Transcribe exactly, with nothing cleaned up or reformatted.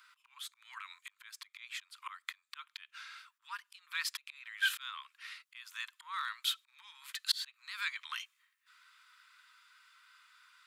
Post-mortem investigations are conducted. What investigators found is that arms moved significantly.